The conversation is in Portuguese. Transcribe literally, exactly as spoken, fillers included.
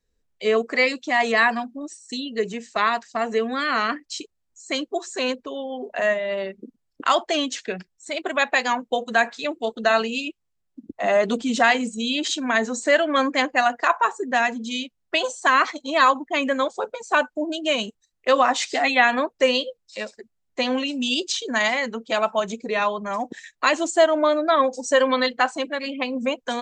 Eu creio que a I A não consiga, de fato, fazer uma arte cem por cento é, autêntica. Sempre vai pegar um pouco daqui, um pouco dali, é, do que já existe, mas o ser humano tem aquela capacidade de pensar em algo que ainda não foi pensado por ninguém. Eu acho que a I A não tem, eu- tem um limite, né, do que ela pode criar ou não, mas o ser humano não. O ser humano ele está sempre ali reinventando